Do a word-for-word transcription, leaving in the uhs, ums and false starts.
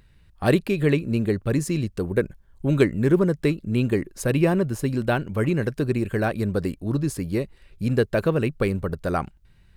அறிக்கைகளை நீங்கள் பரிசீலித்தவுடன், உங்கள் நிறுவனத்தை நீங்கள் சரியான திசையில் தான் வழிநடத்துகிறீர்களா என்பதை உறுதிசெய்ய இந்தத் தகவலைப் பயன்படுத்தலாம்.